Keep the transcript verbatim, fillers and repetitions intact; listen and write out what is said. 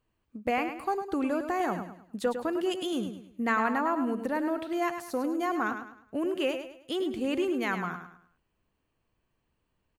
Bank ᱠᱷᱚᱱ ᱛᱩᱞᱟᱹᱣ ᱛᱟᱭᱚᱢ ᱡᱚᱠᱷᱚᱱ ᱜᱮ ᱤᱧ ᱱᱟᱣᱟ ᱱᱟᱣᱟ ᱢᱩᱫᱽᱨᱟ ᱱᱳᱴ ᱨᱮᱭᱟᱜ ᱥᱚᱧ ᱧᱟᱢᱟ, ᱩᱱᱜᱮ ᱤᱧ ᱰᱷᱮᱨᱤᱧ ᱧᱟᱢᱟ ᱾